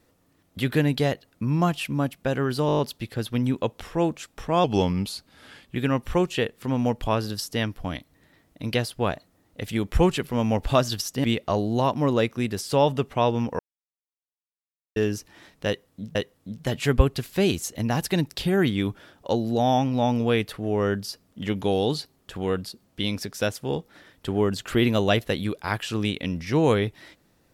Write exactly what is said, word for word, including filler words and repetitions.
you're going to get much, much better results, because when you approach problems, you're going to approach it from a more positive standpoint. And guess what? If you approach it from a more positive standpoint, you'll be a lot more likely to solve the problem or is that that that you're about to face, and that's going to carry you a long, long way towards your goals, towards being successful, towards creating a life that you actually enjoy.